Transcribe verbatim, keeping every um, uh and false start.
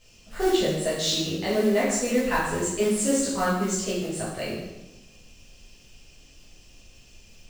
"Approach him," said she, "and when the next waiter passes, insist upon his taking something."